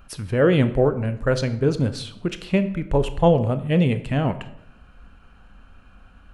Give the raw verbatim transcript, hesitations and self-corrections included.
It's very important and pressing business, which can't be postponed on any account.